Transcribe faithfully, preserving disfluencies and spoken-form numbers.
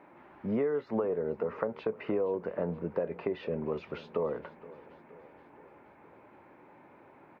Years later, their friendship healed and the dedication was restored.